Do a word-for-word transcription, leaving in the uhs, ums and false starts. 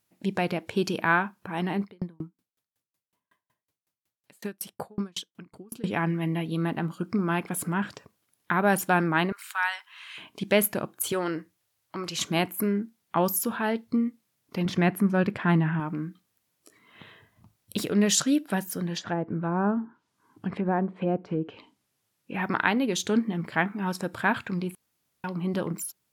wie bei der P D A bei einer Entbindung. Es hört sich komisch und gruselig an, wenn da jemand am Rückenmark was macht, aber es war in meinem Fall die beste Option, um die Schmerzen auszuhalten, denn Schmerzen sollte keiner haben. Ich unterschrieb, was zu unterschreiben war, und wir waren fertig. Wir haben einige Stunden im Krankenhaus verbracht, um die Erfahrung hinter uns